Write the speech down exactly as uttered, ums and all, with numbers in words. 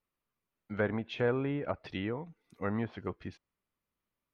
Vermicelli a trio or musical pieces?